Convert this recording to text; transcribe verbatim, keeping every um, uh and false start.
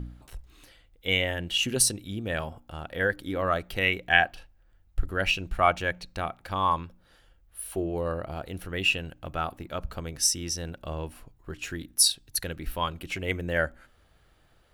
and shoot us an email, uh, Erik, E R I K, at progression project dot com for uh, information about the upcoming season of retreats. It's going to be fun. Get your name in there.